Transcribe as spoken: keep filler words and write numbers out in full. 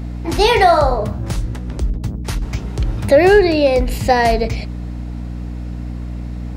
Zero. Through the inside.